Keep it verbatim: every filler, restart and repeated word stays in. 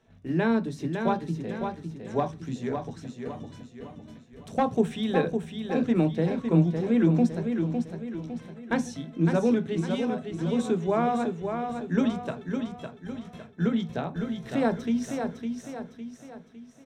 L'un de ces trois critères, voire plusieurs pour plusieurs. Trois profils, trois profils complémentaires, complémentaires, comme vous pouvez le constater. Le constater, le constater. Ainsi, nous Ainsi, avons le plaisir, avons le plaisir de recevoir, de recevoir Lolita, Lolita, Lolita, Lolita, Lolita, créatrice, créatrice, créatrice, créatrice.